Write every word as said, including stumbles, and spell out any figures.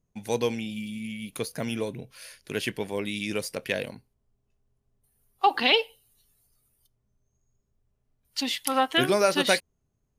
wodą i kostkami lodu, które się powoli roztapiają. Okej. Okay. Coś poza tym? Wygląda Coś... to tak,